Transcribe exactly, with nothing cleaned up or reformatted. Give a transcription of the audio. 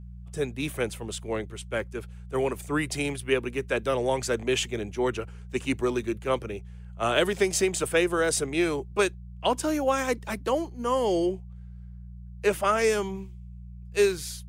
ten defense from a scoring perspective. They're one of three teams to be able to get that done alongside Michigan and Georgia. They keep really good company. Uh, everything seems to favor S M U, but I'll tell you why I, I don't know if I am as